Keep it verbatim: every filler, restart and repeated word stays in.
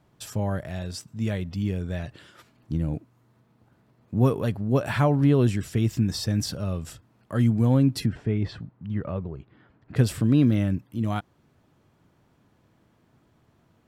as far as the idea that, you know, what, like what, how real is your faith in the sense of, are you willing to face your ugly? Because for me, man, you know, I,